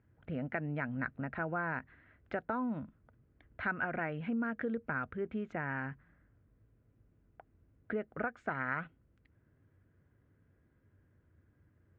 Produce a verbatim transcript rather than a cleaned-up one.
เถียงกันอย่างหนักนะคะว่าจะต้องทำอะไรให้มากขึ้นหรือเปล่าเพื่อที่จะเรียกรักษา